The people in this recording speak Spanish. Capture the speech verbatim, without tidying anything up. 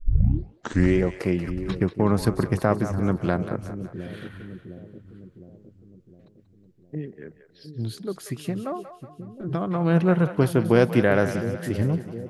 Ok, ok, yo como no sé por qué estaba pensando en plantas. Eh, ¿No es el oxígeno? No, no me es la respuesta. Voy a tirar así, oxígeno.